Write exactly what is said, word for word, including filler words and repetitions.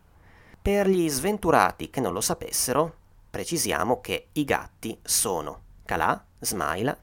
Per gli sventurati che non lo sapessero, precisiamo che i gatti sono Calà, Smaila,